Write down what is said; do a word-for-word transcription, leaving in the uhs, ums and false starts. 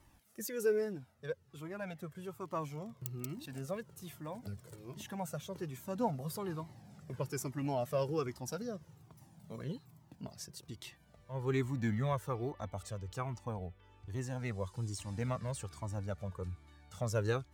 Qu'est-ce qui vous amène? Eh ben, je regarde la météo plusieurs fois par jour, mmh. j'ai des envies de tiflant, et je commence à chanter du fado en brossant les dents. Vous partez simplement à Faro avec Transavia? Oui. Non, c'est typique. Envolez-vous de Lyon à Faro à partir de quarante-trois euros. Réservez voire conditions dès maintenant sur transavia point com. Transavia,